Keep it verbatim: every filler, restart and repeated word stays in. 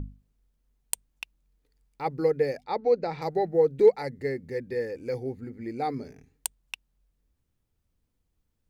Ablɔɖe abɔda habɔbɔ do age geɖe le hoʋiʋli la me.